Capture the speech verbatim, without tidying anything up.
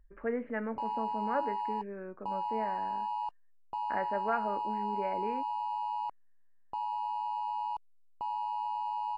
Je prenais finalement confiance en moi parce que je commençais à, à savoir où je voulais aller.